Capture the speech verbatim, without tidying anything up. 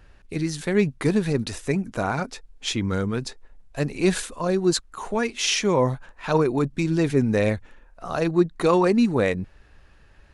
"It is very good of him to think that," she murmured, "and if I was quite sure how it would be living there, I would go anywhen."